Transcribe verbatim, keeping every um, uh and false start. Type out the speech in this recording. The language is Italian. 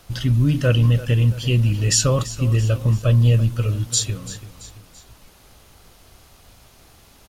Ha contribuito a rimettere in piedi le sorti della compagnia di produzione.